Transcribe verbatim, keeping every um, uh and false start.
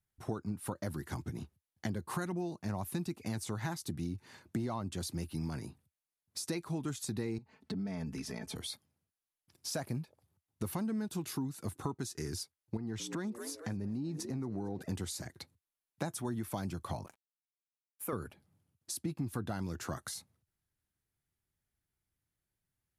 important for every company. And a credible and authentic answer has to be beyond just making money. Stakeholders today demand these answers. Second, the fundamental truth of purpose is when your strengths and the needs in the world intersect. That's where you find your calling. Third, speaking for Daimler Trucks.